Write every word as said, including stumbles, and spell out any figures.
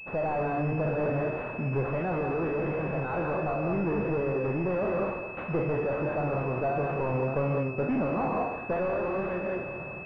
Será en internet decenas de vídeos, centenares, miles de, de vídeos de que se ajustan los datos con, con pepino, ¿no? Pero